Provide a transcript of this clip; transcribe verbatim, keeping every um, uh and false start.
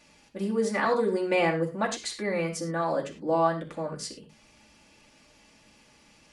but he was an elderly man with much experience and knowledge of law and diplomacy.